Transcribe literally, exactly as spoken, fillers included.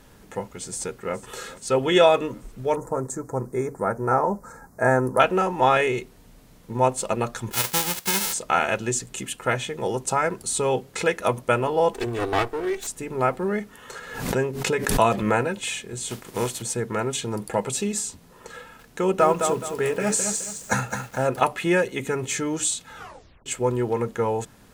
progress, et cetera. So we are on one point two point eight right now, and right now my mods are not compatible. Uh, at least it keeps crashing all the time. So click on Bannerlord in your library, Steam library, then click on Manage. It's supposed to say Manage, and then Properties. Go down, go down to betas, and up here you can choose which one you want to go.